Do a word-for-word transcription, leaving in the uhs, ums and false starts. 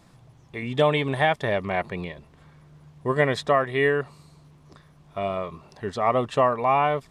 you don't even have to have mapping in. We're going to start here. Um, here's AutoChart Live.